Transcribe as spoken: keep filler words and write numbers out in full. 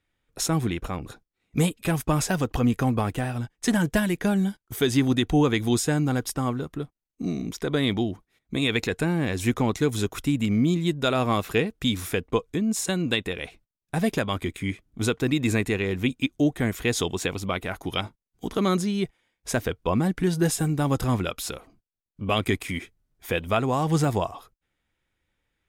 sans vous les prendre. Mais quand vous pensez à votre premier compte bancaire, tu sais, dans le temps à l'école, là, vous faisiez vos dépôts avec vos scènes dans la petite enveloppe. Là. Hum, c'était bien beau. Mais avec le temps, ce vieux compte-là vous a coûté des milliers de dollars en frais, puis vous ne faites pas une scène d'intérêt. Avec la Banque Q, vous obtenez des intérêts élevés et aucun frais sur vos services bancaires courants. Autrement dit, ça fait pas mal plus de scènes dans votre enveloppe, ça. Banque Q, faites valoir vos avoirs.